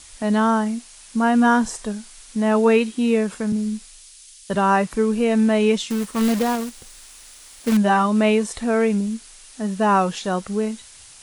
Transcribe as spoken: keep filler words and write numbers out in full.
And I, my master, now wait here for me, that I through him may issue from the doubt. Then thou mayst hurry me, as thou shalt wish.